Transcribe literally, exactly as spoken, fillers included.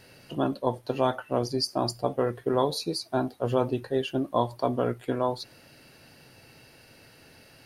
Management of drug-resistant tuberculosis and eradication of tuberculosis.